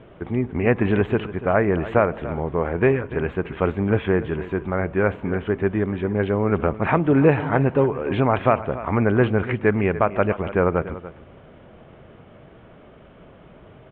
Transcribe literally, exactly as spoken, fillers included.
مئات الجلسات القطاعيه اللي صارت في الموضوع هذايا، جلسات الفرز الملفات، جلسات معناها دراسه الملفات هذه من جميع جوانبها. الحمد لله عندنا تو الجمعه الفارطه عملنا اللجنه الختاميه بعد تعليق الاعتراضات.